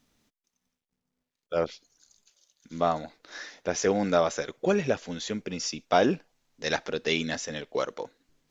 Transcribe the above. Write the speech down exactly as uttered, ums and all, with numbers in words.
Perf- Vamos. La segunda va a ser, ¿cuál es la función principal de las proteínas en el cuerpo?